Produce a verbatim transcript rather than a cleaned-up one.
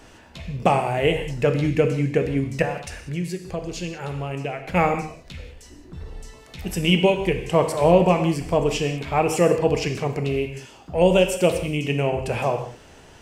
by w w w dot music publishing online dot com. It's an ebook. It talks all about music publishing, how to start a publishing company, all that stuff you need to know to help